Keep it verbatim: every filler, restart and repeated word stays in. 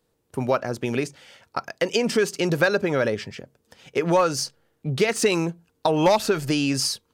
from what has been released, uh, an interest in developing a relationship. It was getting a lot of these